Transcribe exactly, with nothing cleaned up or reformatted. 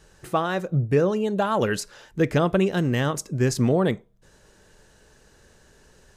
five billion dollars, the company announced this morning.